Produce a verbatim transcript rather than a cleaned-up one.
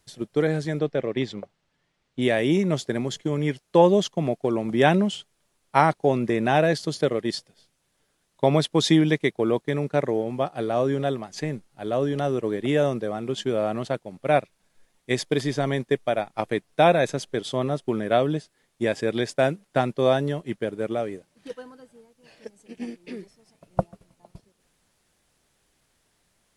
estructura es haciendo terrorismo. Y ahí nos tenemos que unir todos como colombianos a condenar a estos terroristas. ¿Cómo es posible que coloquen un carrobomba al lado de un almacén, al lado de una droguería donde van los ciudadanos a comprar? Es precisamente para afectar a esas personas vulnerables y hacerles tan, tanto daño y perder la vida. ¿Qué podemos decir de quienes se encargan de esos